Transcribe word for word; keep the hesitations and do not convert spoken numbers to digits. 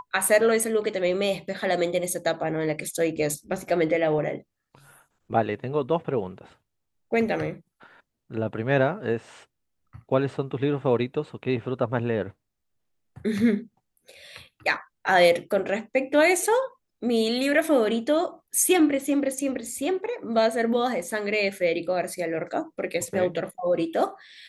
hacerlo es algo que también me despeja la mente en esta etapa, ¿no? En la que estoy, que es básicamente laboral. Vale, tengo dos preguntas. Cuéntame. La primera es, ¿cuáles son tus libros favoritos o qué disfrutas más leer? Ya, a ver, con respecto a eso, mi libro favorito siempre, siempre, siempre, siempre va a ser Bodas de Sangre de Federico García Lorca, porque es mi Ok, autor favorito.